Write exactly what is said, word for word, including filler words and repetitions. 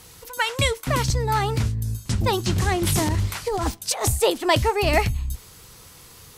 for my new fashion line. Thank you, kind sir. You have just saved my career.